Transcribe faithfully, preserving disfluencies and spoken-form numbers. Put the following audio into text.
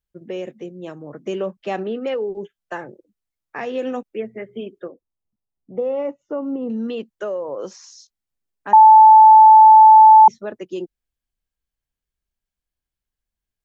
verdes, mi amor, de los que a mí me gustan, ahí en los piececitos, de esos mismitos. A suerte quien